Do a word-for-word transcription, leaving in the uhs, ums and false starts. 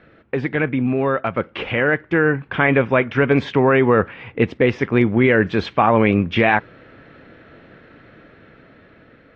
is it going to be more of a character kind of like driven story where it's basically we are just following Jack